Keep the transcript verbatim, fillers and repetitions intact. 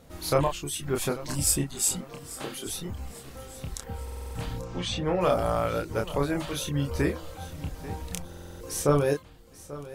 Ça marche aussi de le faire glisser d'ici, comme ceci. Ou sinon, la, la, la troisième possibilité, ça va être